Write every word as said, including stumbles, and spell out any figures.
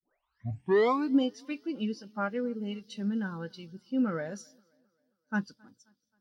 It makes frequent use of body-related terminology with humorous consequences.